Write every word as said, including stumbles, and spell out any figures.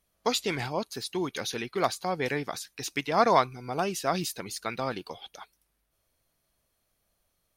Postimehe otsestuudios oli külas Taavi Rõivas, kes pidi aru andma Malaisia ahistamisskandaali kohta.